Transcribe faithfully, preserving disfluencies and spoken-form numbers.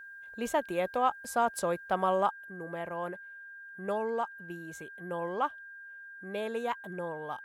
Lisätietoa saat soittamalla numeroon nolla viisi nolla neljä nolla